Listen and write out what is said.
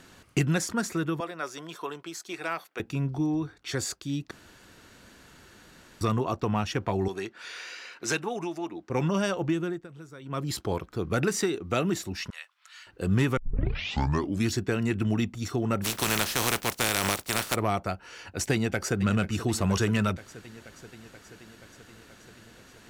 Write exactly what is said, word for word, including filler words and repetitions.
I dnes jsme sledovali na zimních olympijských hrách v Pekingu český Zanu a Tomáše Paulovi. Ze dvou důvodů. Pro mnohé objevili tenhle zajímavý sport. Vedli si velmi slušně. My jsme neuvěřitelně dmuli pýchou nad výkony našeho reportéra Martina Charváta. Stejně tak se dmeme pýchou samozřejmě nad